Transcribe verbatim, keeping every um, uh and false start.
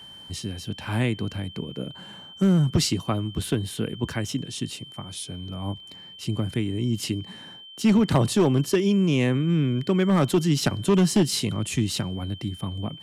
实在是太多太多的嗯不喜欢、不顺遂、不开心的事情发生了哦。新冠肺炎的疫情几乎导致我们这一年嗯都没办法做自己想做的事情，去想玩的地方玩。